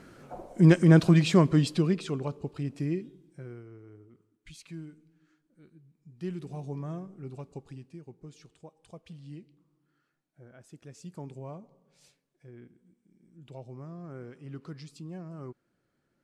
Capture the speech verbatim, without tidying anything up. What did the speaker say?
Une, une introduction un peu historique sur le droit de propriété, euh, puisque euh, dès le droit romain, le droit de propriété repose sur trois, trois piliers euh, assez classiques en droit. Euh, le droit romain euh, et le code justinien, hein,